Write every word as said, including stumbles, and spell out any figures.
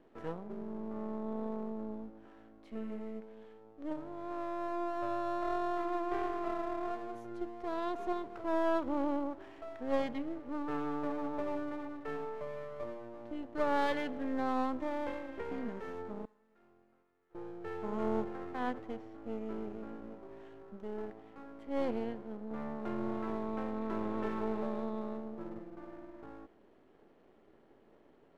dont tu danses, tu danses encore au gré du vent, tu bats les blancs des innocents, au pâte effet de tes vents.